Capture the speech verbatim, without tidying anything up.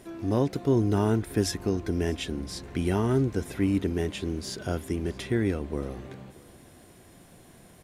multiple non-physical dimensions beyond the three dimensions of the material world.